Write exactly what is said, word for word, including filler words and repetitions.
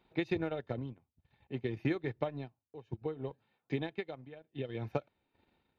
que ese no era el camino y que decidió que España o su pueblo tenía que cambiar y avanzar,